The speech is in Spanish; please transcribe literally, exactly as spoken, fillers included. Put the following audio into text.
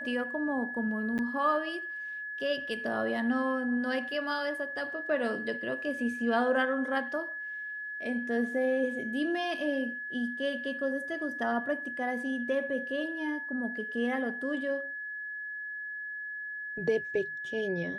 Tío, como, como en un hobby que, que todavía no, no he quemado esa etapa, pero yo creo que sí, sí va a durar un rato. Entonces, dime, eh, ¿y qué, qué cosas te gustaba practicar así de pequeña? Como que qué era lo tuyo. De pequeña.